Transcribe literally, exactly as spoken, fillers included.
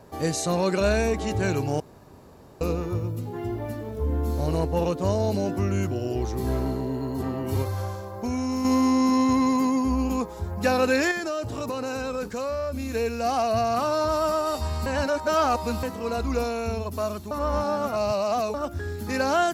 et sans regret quitter le monde, en emportant mon plus beau jour, pour garder notre bonheur comme il est là, et ne pas peut-être la douleur partout, et la